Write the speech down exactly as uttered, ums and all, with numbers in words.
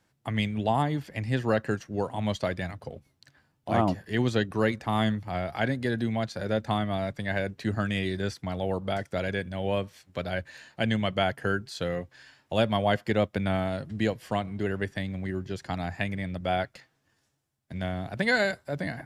I mean, live and his records were almost identical. Like, wow. It was a great time. Uh, I didn't get to do much at that time. I think I had two herniated discs in my lower back that I didn't know of, but I, I knew my back hurt. So I let my wife get up and uh, be up front and do everything, and we were just kind of hanging in the back. And uh, I think I, I think I,